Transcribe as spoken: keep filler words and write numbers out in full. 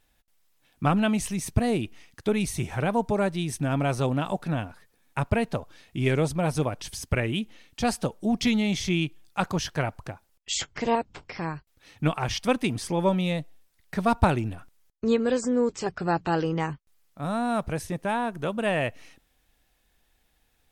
Mám na mysli sprej, ktorý si hravo poradí s námrazou na oknách. A preto je rozmrazovač v spreji často účinnejší ako škrabka. Škrabka. No a štvrtým slovom je kvapalina. Nemrznúca kvapalina. Á, presne tak, dobré.